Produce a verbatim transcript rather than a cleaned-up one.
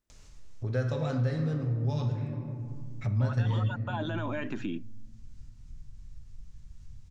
وده طبعا دايما واضح، ما هو عامة ده الغلط يعني. بقى اللي انا وقعت فيه.